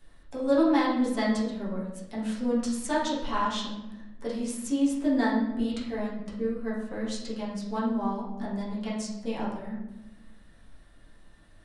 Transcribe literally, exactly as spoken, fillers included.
The little man resented her words and flew into such a passion that he seized the nun, beat her, and threw her first against one wall and then against the other.